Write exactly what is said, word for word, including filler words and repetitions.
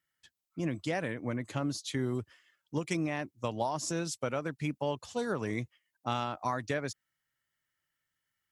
you know, get it when it comes to looking at the losses, but other people clearly uh, are devastated.